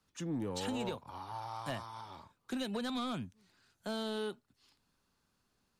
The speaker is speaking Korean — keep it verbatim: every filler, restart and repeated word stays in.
집중력. 창의력. 아. 네. 그러니까 뭐냐면 어